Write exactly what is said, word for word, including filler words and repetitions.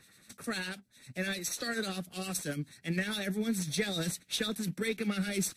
crap, and I started off awesome, and now everyone's jealous. Shelton's breaking my ice.